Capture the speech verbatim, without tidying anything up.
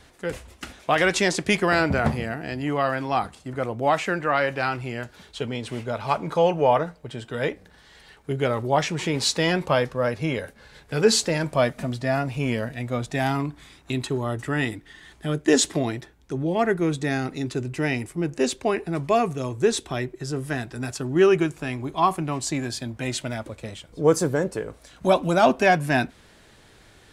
Good. Well, I got a chance to peek around down here, and you are in luck. You've got a washer and dryer down here, so it means we've got hot and cold water, which is great. We've got a washing machine standpipe right here. Now this standpipe comes down here and goes down into our drain. Now at this point, the water goes down into the drain. From at this point and above, though, this pipe is a vent, and that's a really good thing. We often don't see this in basement applications. What's a vent do? Well, without that vent,